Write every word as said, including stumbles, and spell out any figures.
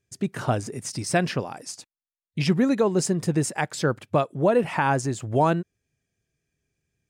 It's because it's decentralized. You should really go listen to this excerpt, but what it has is one